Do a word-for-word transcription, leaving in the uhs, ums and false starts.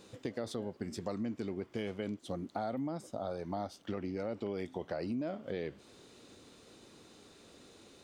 En este caso, principalmente lo que ustedes ven son armas, además clorhidrato de cocaína, eh,